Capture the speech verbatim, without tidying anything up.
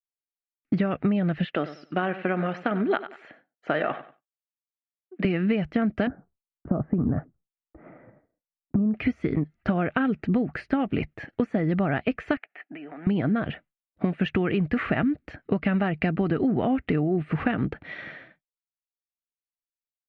Jag menar förstås varför de har samlats, sa jag. Det vet jag inte, sa Signe. Min kusin tar allt bokstavligt och säger bara exakt det hon menar. Hon förstår inte skämt och kan verka både oartig och oförskämd.